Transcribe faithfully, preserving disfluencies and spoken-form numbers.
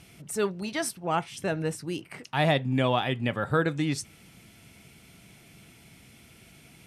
So we just watched them this week. I had no, I'd never heard of these.